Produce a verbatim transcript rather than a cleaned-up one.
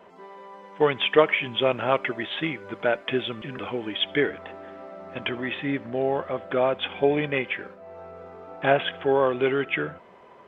For instructions on how to receive the baptism in the Holy Spirit and to receive more of God's holy nature, ask for our literature,